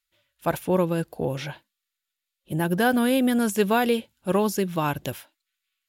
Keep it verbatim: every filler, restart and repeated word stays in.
фарфоровая кожа. Иногда Ноэми называли розой вардов.